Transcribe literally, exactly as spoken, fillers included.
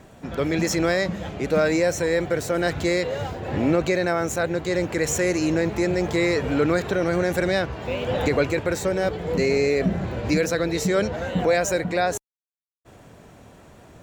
dos mil diecinueve y todavía se ven personas que no quieren avanzar, no quieren crecer y no entienden que lo nuestro no es una enfermedad, que cualquier persona de diversa condición puede hacer clases.